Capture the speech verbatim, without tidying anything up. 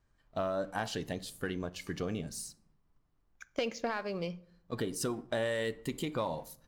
Uh, Ashley, thanks pretty much for joining us. Thanks for having me. Okay, so uh, to kick off,